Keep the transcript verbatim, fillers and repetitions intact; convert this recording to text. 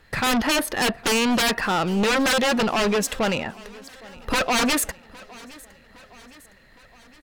Contest at Bain dot com no later than August twentieth. Put August